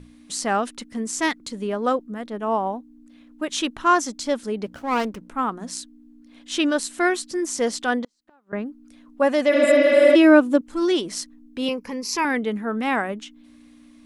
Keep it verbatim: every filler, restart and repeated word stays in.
herself to consent to the elopement at all, which she positively declined to promise, she must first insist on discovering whether there is any fear of the police being concerned in her marriage,